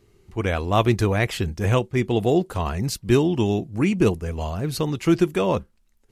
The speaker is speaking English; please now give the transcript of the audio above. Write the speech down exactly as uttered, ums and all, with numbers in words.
Put our love into action to help people of all kinds build or rebuild their lives on the truth of God.